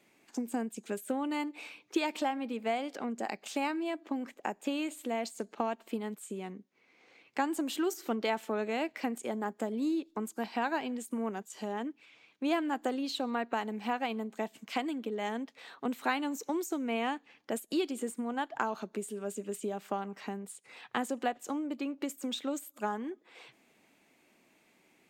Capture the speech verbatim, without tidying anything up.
achtundzwanzig Personen, die Erklär mir die Welt unter erklärmir.at slash support finanzieren. Ganz am Schluss von der Folge könnt ihr Nathalie, unsere Hörerin des Monats, hören. Wir haben Nathalie schon mal bei einem Hörerinnen-Treffen kennengelernt und freuen uns umso mehr, dass ihr dieses Monat auch ein bisschen was über sie erfahren könnt. Also bleibt unbedingt bis zum Schluss dran.